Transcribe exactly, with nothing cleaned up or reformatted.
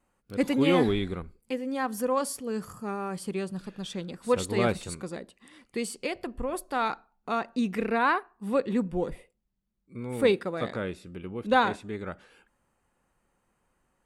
Это, это хуёвая игра. Это не о взрослых а, серьезных отношениях. Вот Согласен. Что я хочу сказать. То есть это просто а, игра в любовь. Ну, фейковая. Такая себе любовь, да. Такая себе игра.